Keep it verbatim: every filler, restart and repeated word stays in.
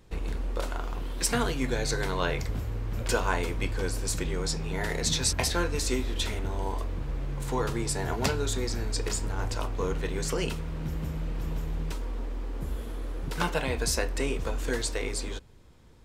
But um, it's not like you guys are gonna like die because this video isn't here. It's just I started this YouTube channel for a reason, and one of those reasons is not to upload videos late. Not that I have a set date, but Thursday is usually